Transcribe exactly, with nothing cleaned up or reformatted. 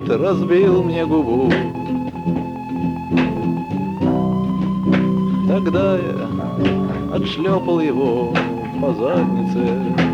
разбил мне губу. Тогда я отшлепал его по заднице.